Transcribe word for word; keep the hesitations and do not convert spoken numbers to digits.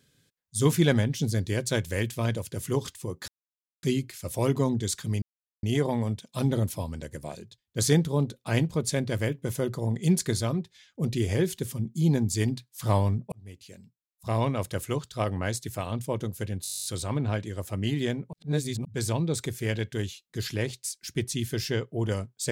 So viele Menschen sind derzeit weltweit auf der Flucht vor Krieg, Verfolgung, Diskriminierung und anderen Formen der Gewalt. Das sind rund ein Prozent der Weltbevölkerung insgesamt und die Hälfte von ihnen sind Frauen und Mädchen. Frauen auf der Flucht tragen meist die Verantwortung für den Zusammenhalt ihrer Familien und sie sind besonders gefährdet durch geschlechtsspezifische oder